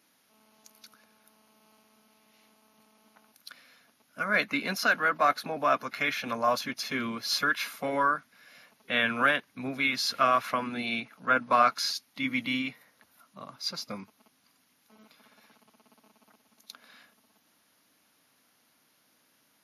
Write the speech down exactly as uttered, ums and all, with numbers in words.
Alright, the Inside Redbox mobile application allows you to search for and rent movies uh, from the Redbox D V D uh, system.